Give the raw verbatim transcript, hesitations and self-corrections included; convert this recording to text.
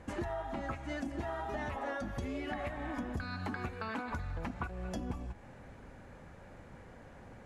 Love is this love that I'm feeling.